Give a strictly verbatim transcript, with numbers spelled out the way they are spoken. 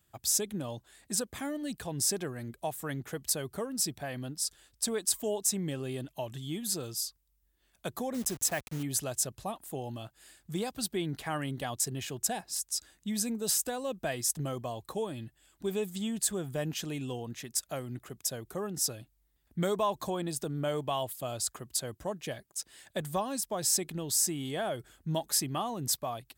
AppSignal is apparently considering offering cryptocurrency payments to its forty million odd users. According to tech newsletter Platformer, the app has been carrying out initial tests using the Stellar-based mobile coin with a view to eventually launch its own cryptocurrency. MobileCoin is the mobile-first crypto project, advised by Signal's C E O Moxie Marlinspike,